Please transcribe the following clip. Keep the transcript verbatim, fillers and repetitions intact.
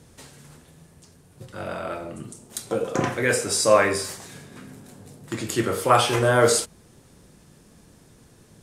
Um, but I guess the size, you could keep a flash in there.